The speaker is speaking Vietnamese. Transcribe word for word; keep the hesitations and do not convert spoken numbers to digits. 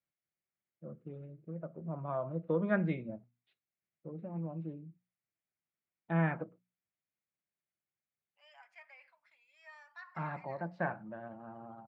Rồi thì thế là cũng hòm hòm đấy. Tối mình ăn gì nhỉ? Tối sẽ ăn món gì? À, c Ê, ở trên đấy không khí, ơ, mát mẻ à, có nhỉ? đặc sản, à